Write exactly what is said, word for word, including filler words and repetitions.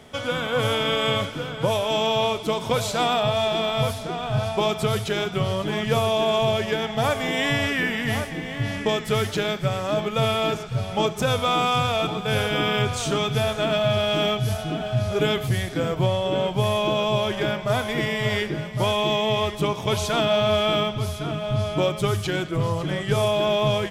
با تو خوشم، با تو که دنیای منی، با تو که قبل از متولد شدنم رفیق بابای منی. با تو خوشم، با تو که دنیای